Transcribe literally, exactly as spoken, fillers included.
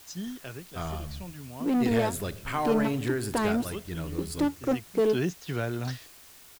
avec la sélection du mois. It has like Power Rangers, it's got like, you know, those like des écoutes estivales.